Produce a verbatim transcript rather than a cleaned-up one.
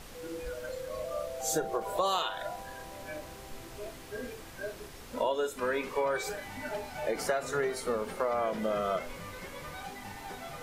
Semper Fi. All this Marine Corps accessories from, from uh,